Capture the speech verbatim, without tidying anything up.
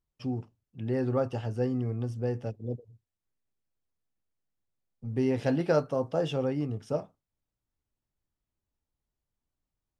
عاشور، اللي هي دلوقتي حزيني والناس بقت أغلبها بيخليك تقطعي شرايينك، صح؟